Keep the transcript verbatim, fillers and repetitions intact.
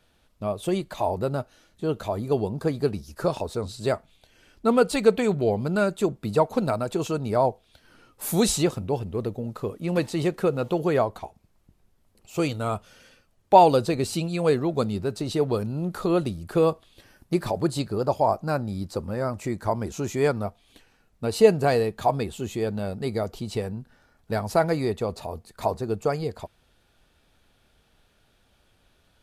啊，所以考的呢就是考一个文科一个理科，好像是这样。那么这个对我们呢就比较困难了，就是说你要复习很多很多的功课，因为这些课呢都会要考。所以呢报了这个心，因为如果你的这些文科理科你考不及格的话，那你怎么样去考美术学院呢？那现在考美术学院呢，那个要提前两三个月就要考考这个专业考。